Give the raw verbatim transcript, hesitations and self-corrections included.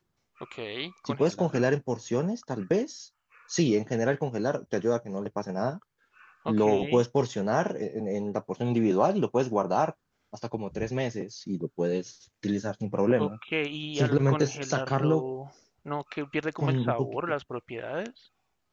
Ok, Si puedes congelar. congelar en porciones, tal vez. Sí, en general congelar te ayuda a que no le pase nada. Ok, Lo puedes porcionar en, en la porción individual y lo puedes guardar hasta como tres meses y lo puedes utilizar sin problema. ok. Y al Simplemente es sacarlo congelarlo, ¿no que pierde como el con un sabor, poquito. las propiedades?